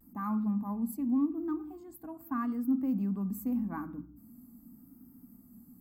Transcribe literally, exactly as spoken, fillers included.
Tal João Paulo segundo não registrou falhas no período observado.